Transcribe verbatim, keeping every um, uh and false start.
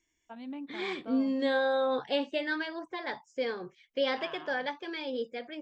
A mí me encantó. No, es que no me gusta la acción. Fíjate que todas Ah, las que me dijiste al principio